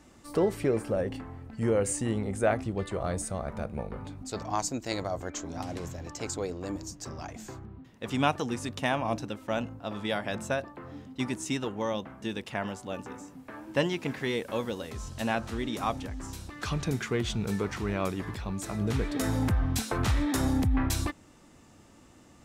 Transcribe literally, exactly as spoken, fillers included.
Still feels like you are seeing exactly what your eyes saw at that moment. So the awesome thing about virtual reality is that it takes away limits to life. If you mount the Lucid Cam onto the front of a V R headset, you could see the world through the camera's lenses. Then you can create overlays and add three D objects. Content creation in virtual reality becomes unlimited.